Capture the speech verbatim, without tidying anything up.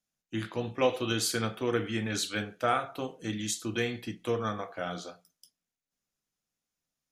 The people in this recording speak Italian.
Il complotto del senatore viene sventato e gli studenti tornano a casa.